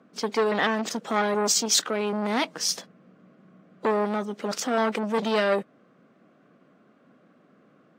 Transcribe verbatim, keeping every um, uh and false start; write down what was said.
to do an anti-piracy screen next, or another target video.